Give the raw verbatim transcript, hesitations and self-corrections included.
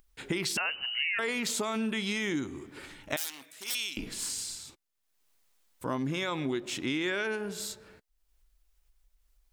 He said, grace unto you, and peace from him which is,